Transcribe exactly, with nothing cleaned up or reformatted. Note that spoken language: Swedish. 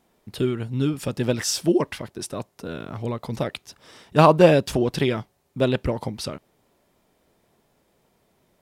tur nu, för att det är väldigt svårt faktiskt att uh, hålla kontakt. Jag hade två, tre väldigt bra kompisar.